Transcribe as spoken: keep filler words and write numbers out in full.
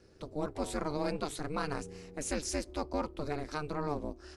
Tu cuerpo se rodó en dos semanas. Es el sexto corto de Alejandro Lobo.